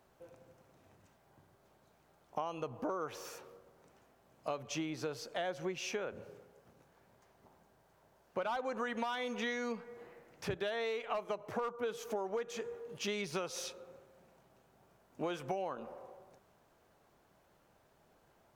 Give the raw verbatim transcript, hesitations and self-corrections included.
on the birth of Jesus, as we should. But I would remind you today of the purpose for which Jesus was born.